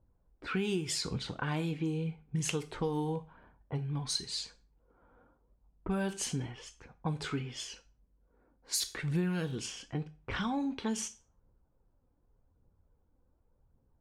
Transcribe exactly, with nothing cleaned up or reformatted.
Trees, also ivy, mistletoe and mosses. Birds nest on trees. Squirrels and countless